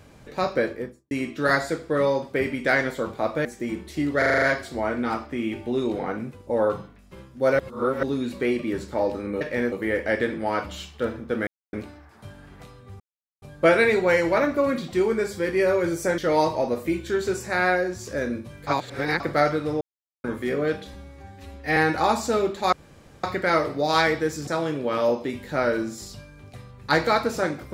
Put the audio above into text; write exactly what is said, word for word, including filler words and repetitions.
puppet. It's the Jurassic World baby dinosaur puppet. It's the T-Rex one, not the blue one, or whatever Blue's baby is called in the movie. And in the movie, I didn't watch the, the main. But anyway, what I'm going to do in this video is essentially show off all the features this has and talk about it a little and review it. And also talk, talk about why this is selling well, because I got this on